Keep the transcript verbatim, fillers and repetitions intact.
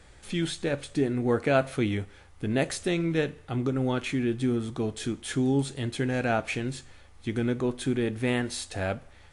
few steps didn't work out for you, the next thing that I'm going to want you to do is go to Tools, Internet Options. You're going to go to the Advanced tab.